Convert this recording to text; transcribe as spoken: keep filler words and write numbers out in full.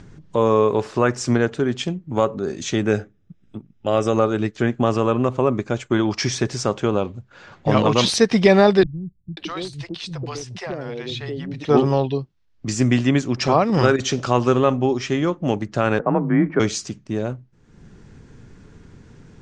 O, o Flight Simulator için va- şeyde mağazalarda, elektronik mağazalarında falan birkaç böyle uçuş seti satıyorlardı. Ya uçuş Onlardan seti genelde joystick işte basit yani öyle şey gibi tuşların bu olduğu. bizim bildiğimiz Var uçaklar mı? için kaldırılan bu şey yok mu bir tane? Ama büyük joystickti ya.